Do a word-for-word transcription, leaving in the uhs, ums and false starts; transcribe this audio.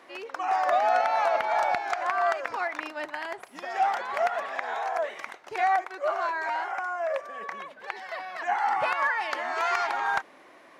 Hi, Courtney with us. Yeah, Courtney! Karen Fukuhara. Yeah. Karen!